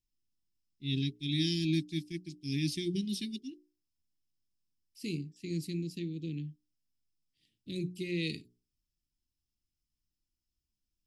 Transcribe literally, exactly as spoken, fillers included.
Y en la actualidad el Street Fighter todavía sigue viendo seis botones. Sí, siguen siendo seis botones. Aunque